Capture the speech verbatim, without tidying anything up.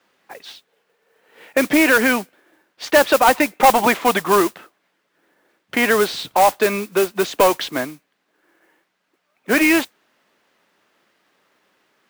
And Peter, who steps up, I think probably for the group. Peter was often the, the spokesman. Who do you